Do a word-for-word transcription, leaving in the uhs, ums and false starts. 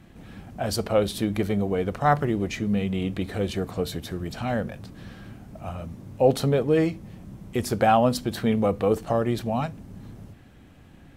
as opposed to giving away the property which you may need because you're closer to retirement. Um, ultimately, it's a balance between what both parties want.